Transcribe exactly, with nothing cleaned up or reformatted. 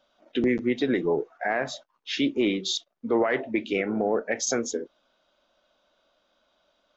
to be vitiligo. As she aged, the white became more extensive.